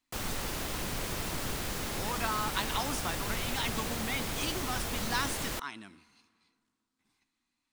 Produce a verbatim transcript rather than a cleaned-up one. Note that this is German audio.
Oder ein Ausweis oder irgendein Dokument. Irgendwas belastet einem.